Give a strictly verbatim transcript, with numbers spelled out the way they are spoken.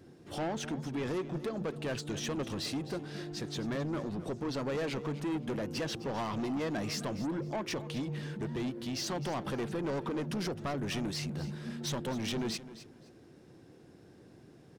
France que vous pouvez réécouter en podcast sur notre site. Cette semaine, on vous propose un voyage aux côtés de la diaspora arménienne à Istanbul, en Turquie, le pays qui, cent ans après les faits, ne reconnaît toujours pas le génocide. cent ans du génocide.